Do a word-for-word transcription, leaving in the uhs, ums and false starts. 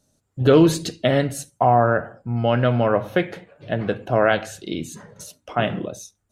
Ghost ants are monomorphic and the thorax is spineless.